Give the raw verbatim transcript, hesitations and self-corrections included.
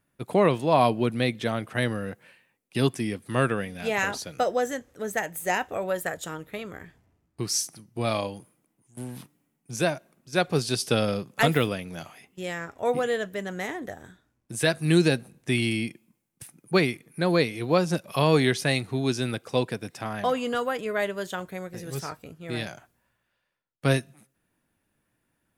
The court of law would make John Kramer guilty of murdering that yeah, person. But wasn't was that Zepp or was that John Kramer? Who's well, Zepp Zepp was just a I, underling though. Yeah, or would it have been Amanda? Zepp knew that the wait, no wait, it wasn't. Oh, you're saying who was in the cloak at the time? Oh, you know what? You're right. It was John Kramer because he was, was talking. You're yeah, right. But